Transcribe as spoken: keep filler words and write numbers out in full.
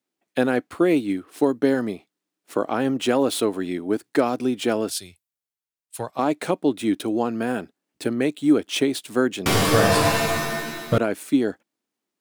And I pray you, forbear me, for I am jealous over you with godly jealousy. For I coupled you to one man, to make you a chaste virgin in Christ. But I fear,